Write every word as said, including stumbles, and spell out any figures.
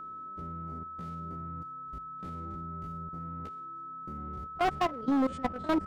Ini na początku